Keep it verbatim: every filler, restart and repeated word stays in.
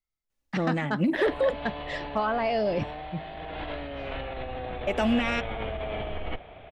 โนนั้น เพราะอะไรเอ่ย ไม่ต้องหน้า